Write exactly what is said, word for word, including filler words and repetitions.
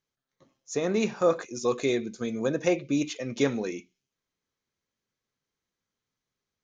Sandy Hook is located between Winnipeg Beach and Gimli.